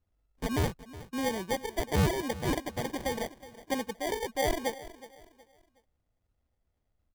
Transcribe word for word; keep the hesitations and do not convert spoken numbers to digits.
அம்மா, நீ என்ன எத்தனை தடவை இந்த பாடத்தை படிக்க சொல்ற? எனக்கு தெரிஞ்ச தெரியுது.